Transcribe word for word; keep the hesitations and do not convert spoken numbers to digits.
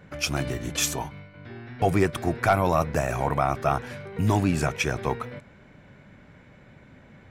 Čné dedičstvo. Poviedku Karola D. Horváta Nový začiatok.